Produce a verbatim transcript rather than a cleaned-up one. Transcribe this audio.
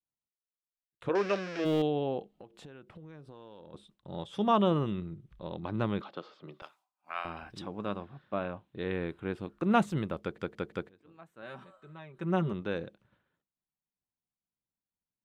결혼정보 업체를 통해서 어, 수많은 어, 만남을 가졌었습니다. 아, 저보다 더 바빠요. 예, 그래서 끝났습니다. 떡떡떡떡. 끝났어요? 네, 끝나긴 끝났는데